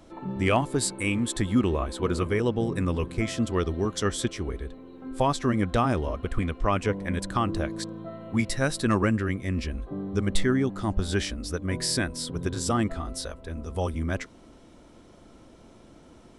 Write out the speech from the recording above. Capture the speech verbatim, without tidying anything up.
The office aims to utilize what is available in the locations where the works are situated, fostering a dialogue between the project and its context. We test in a rendering engine the material compositions that make sense with the design concept and the volumetric